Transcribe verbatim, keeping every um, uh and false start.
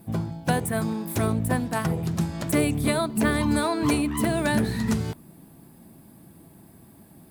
bottom, front and back. Take your time, no need to rush.